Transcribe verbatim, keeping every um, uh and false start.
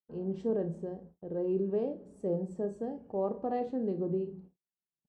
insurance, railway, census, corporation നികുതി,